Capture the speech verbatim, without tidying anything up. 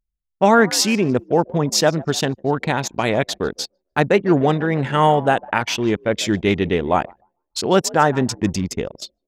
far exceeding the four point seven percent forecast by experts. I bet you're wondering how that actually affects your day-to-day life. So let's dive into the details.